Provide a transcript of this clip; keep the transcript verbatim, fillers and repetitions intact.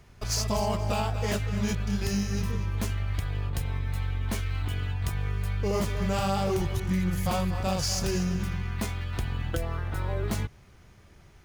Att starta ett nytt liv. Öppna upp din fantasi.